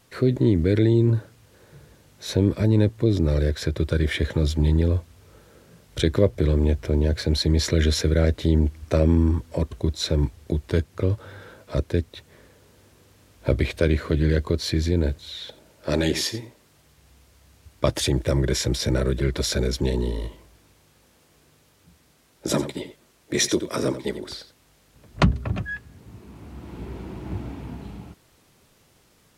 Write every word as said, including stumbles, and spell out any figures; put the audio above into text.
Východní Berlín jsem ani nepoznal, jak se to tady všechno změnilo. Překvapilo mě to, nějak jsem si myslel, že se vrátím tam, odkud jsem utekl a teď, abych tady chodil jako cizinec. A nejsi? Patřím tam, kde jsem se narodil, to se nezmění. Zamkni, vystup a zamkni vůz.